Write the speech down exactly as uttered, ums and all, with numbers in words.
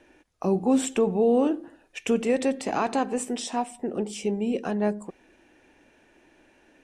Augusto Boal studierte Theaterwissenschaften und Chemie an der